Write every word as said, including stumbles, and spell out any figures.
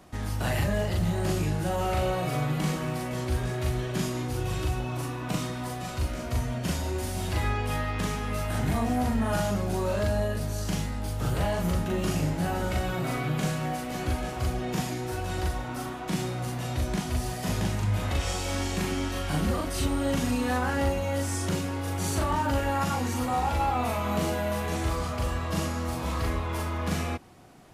by hurting who you love. I know no amount of words will ever be enough. I looked you in the eyes, saw that I was lost.